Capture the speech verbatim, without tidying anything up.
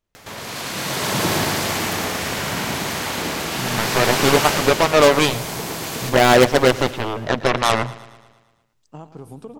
Pero es que yo, yo cuando lo vi, ya, ya se había hecho el, el tornado. Ah, pero fue un tornado.